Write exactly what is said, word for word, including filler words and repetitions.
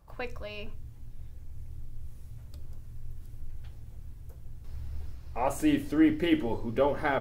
quickly. I see three people who don't have